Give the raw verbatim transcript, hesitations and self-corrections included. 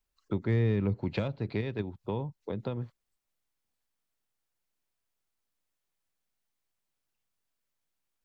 ¿Tú qué lo escuchaste? ¿Qué? ¿Te gustó? Cuéntame.